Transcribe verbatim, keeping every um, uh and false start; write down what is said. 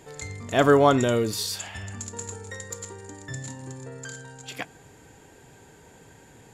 Everyone knows.